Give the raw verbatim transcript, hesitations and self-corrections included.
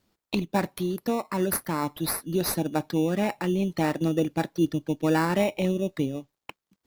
Il partito ha lo status di osservatore all'interno del Partito Popolare Europeo.